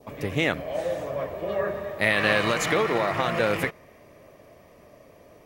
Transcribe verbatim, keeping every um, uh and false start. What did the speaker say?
to him. And uh, let's go to our Honda victory.